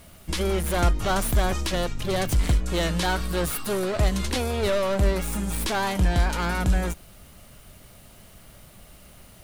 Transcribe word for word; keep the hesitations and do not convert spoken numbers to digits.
Dieser Bastard krepiert, hier Nacht wirst du N P O, höchstens deine Arme.